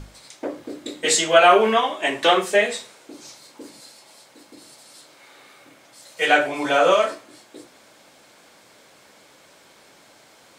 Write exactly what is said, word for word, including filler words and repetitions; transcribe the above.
es igual a uno, entonces el acumulador